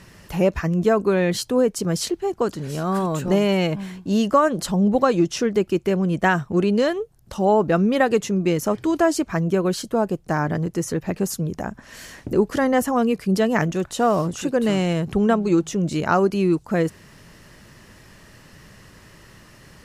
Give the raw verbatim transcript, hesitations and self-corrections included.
대반격을 시도했지만 실패했거든요. 그렇죠. 네, 음. 이건 정보가 유출됐기 때문이다. 우리는 더 면밀하게 준비해서 또다시 반격을 시도하겠다라는 뜻을 밝혔습니다. 네, 우크라이나 상황이 굉장히 안 좋죠. 최근에 그렇죠. 동남부 요충지 아우디이우카에서